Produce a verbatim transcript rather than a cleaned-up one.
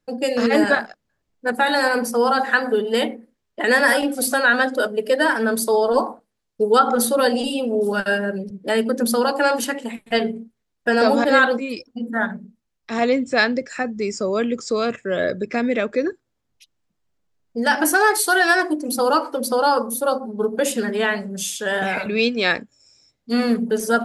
ممكن. هل بقى انا فعلا انا مصوره الحمد لله. يعني انا اي فستان عملته قبل كده انا مصوراه وواخده صوره ليه، و يعني كنت مصوراه كمان بشكل حلو، فانا طب ممكن هل اعرض انتي دي فعلا. هل انت عندك حد يصور لك صور بكاميرا وكده؟ لا بس انا الصوره اللي انا كنت مصوراه كنت مصوراه بصوره بروفيشنال، يعني مش. حلوين يعني. امم بالظبط.